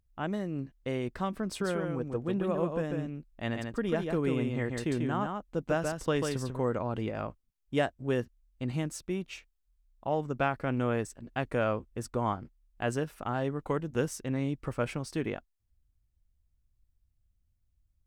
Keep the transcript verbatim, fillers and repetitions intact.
I'm in a conference room, room with, with the window, window open, open and, it's, and it's pretty, pretty echoey, echoey in here too. too. Not the best, best place, place to record to... audio. Yet with enhanced speech, all of the background noise and echo is gone, as if I recorded this in a professional studio.